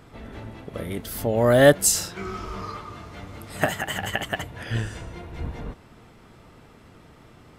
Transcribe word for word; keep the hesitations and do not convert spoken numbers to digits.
Wait for it.